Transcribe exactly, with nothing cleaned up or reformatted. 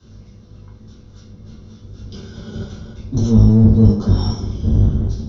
два облака